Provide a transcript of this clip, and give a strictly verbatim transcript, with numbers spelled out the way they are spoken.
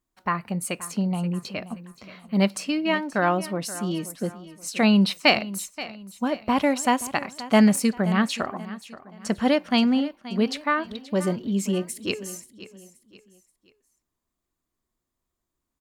back in sixteen ninety-two. And if two young girls were seized with strange fits, what better suspect than the supernatural? To put it plainly, witchcraft was an easy excuse.